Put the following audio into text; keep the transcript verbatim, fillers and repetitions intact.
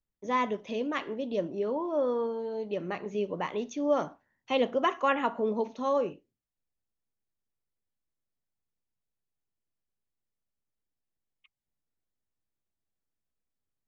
ra được thế mạnh với điểm yếu, ờ, điểm mạnh gì của bạn ấy chưa? Hay là cứ bắt con học hùng hục thôi?